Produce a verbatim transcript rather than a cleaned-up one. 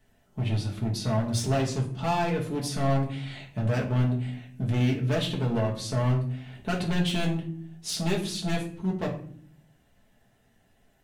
which is a food song, a slice of pie, a food song, and that one, the vegetable love song, not to mention Sniff, Sniff, Poop Up,